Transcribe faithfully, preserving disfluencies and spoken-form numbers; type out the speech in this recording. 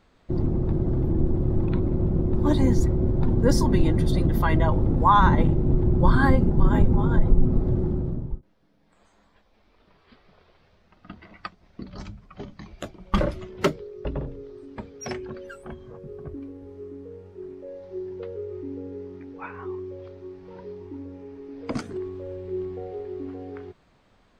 What is it? This will be interesting to find out why. Why, why, why? Wow.